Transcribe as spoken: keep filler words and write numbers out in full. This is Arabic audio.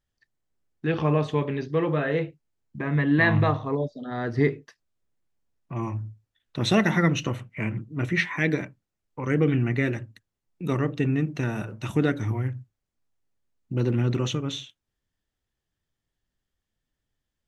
ليه؟ خلاص هو بالنسبه له بقى ايه، بقى ملان اه. بقى خلاص، انا زهقت. اه. طب أسألك على حاجة يا مصطفى، يعني مفيش حاجة قريبة من مجالك جربت إن أنت تاخدها كهواية بدل ما هي دراسة بس؟